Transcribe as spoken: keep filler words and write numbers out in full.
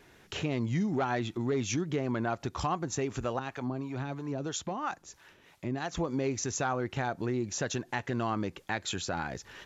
can you rise, raise your game enough to compensate for the lack of money you have in the other spots? And that's what makes the salary cap league such an economic exercise.